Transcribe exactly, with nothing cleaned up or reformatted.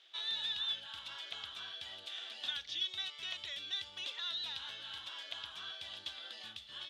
Now Chineke dey make me holla.